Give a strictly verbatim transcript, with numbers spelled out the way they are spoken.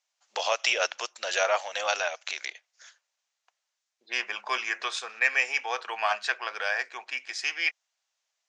बहुत ही अद्भुत नजारा होने वाला है आपके लिए। जी बिल्कुल, ये तो सुनने में ही बहुत रोमांचक लग रहा है, क्योंकि किसी भी